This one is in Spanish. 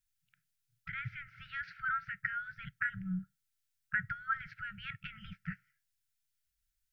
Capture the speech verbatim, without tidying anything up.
Tres sencillos fueron sacados del álbum. A todos les fue bien en listas.